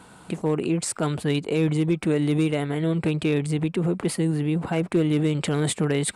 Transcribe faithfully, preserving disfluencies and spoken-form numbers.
For it comes with eight G B, twelve G B RAM and one twenty-eight G B, two fifty-six G B, five twelve G B internal storage.